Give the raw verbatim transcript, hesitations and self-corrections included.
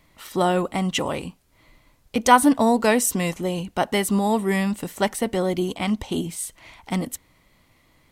flow, and joy. It doesn't all go smoothly, but there's more room for flexibility and peace, and it's